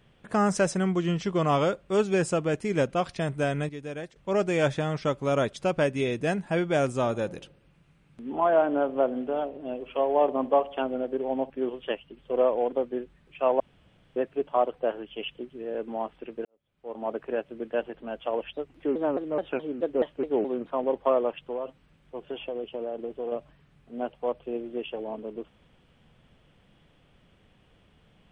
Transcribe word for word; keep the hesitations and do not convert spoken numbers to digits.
Səsinin bugünkü qonağı öz vəsabəti ilə dağ kəndlərinə gedərək orada yaşayan uşaqlara kitab hədiyyə edən Həbib Əlzadədir. May ayının əvvəlində e, uşaqlarla dağ kəndinə bir on-off yolu çəkdik. Sonra orada bir uşaqlar repli tarix dərsi keçdik. E, müasir bir formada kreativ bir dərs etməyə çalışdıq. Gözləmə dəstək oldu. İnsanlar paylaşdılar. Sosial şəbəkələrdə, sonra mətbuat, televiziya işləndirilir.